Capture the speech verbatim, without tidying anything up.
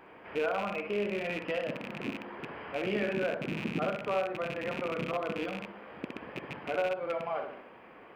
ராமன் நிச்சயத்தை நிறைய எழுத மரத்வாதி பஞ்சகம்ன்ற ஒரு ஸ்லோகத்தையும் நடாதுரம்மாள்